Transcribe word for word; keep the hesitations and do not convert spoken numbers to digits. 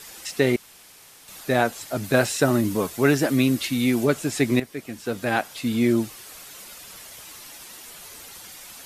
state that's a best-selling book? What does that mean to you? What's the significance of that to you?